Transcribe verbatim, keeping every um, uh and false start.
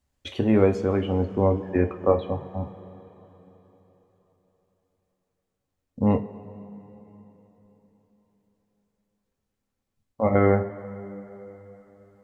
Shkiri, ouais, c'est vrai que j'en ai souvent vu des préparations. Mmh. Mmh. Ouais, ouais.